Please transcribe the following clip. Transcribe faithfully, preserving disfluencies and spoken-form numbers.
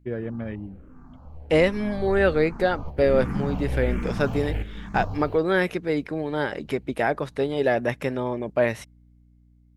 que hay en Medellín. Es muy rica, pero es muy diferente. O sea, tiene. Ah, me acuerdo una vez que pedí como una que picada costeña y la verdad es que no, no parecía.